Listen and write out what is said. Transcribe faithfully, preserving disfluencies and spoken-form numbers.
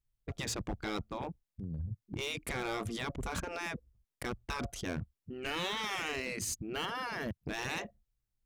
από κάτω ναι. ή καράβια που θα είχαν κατάρτια. Nice, nice. Ναι.